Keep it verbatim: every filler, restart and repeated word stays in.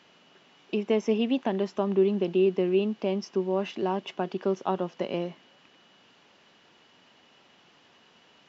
if there is a heavy thunderstorm during the day the rain tends to wash large particles out of the air